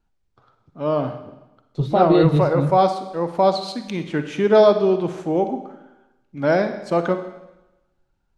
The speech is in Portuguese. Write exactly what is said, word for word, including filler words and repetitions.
Ah, Tu não, sabia eu, fa- disso, eu né? faço, eu faço o seguinte, eu tiro ela do, do fogo, né? Só que eu,